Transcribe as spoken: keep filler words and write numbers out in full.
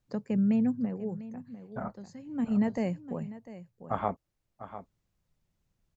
que menos me gusta. Ya. Entonces imagínate después. Ajá, ajá.